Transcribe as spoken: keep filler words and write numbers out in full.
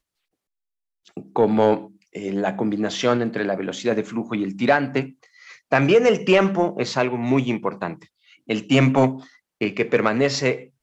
como eh, la combinación entre la velocidad de flujo y el tirante. También el tiempo es algo muy importante. El tiempo eh, que permanece